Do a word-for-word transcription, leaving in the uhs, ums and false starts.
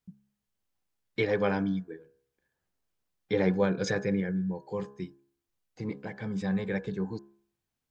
Era igual a mí, weón. Era igual, o sea, tenía el mismo corte. Tenía la camisa negra que yo justo.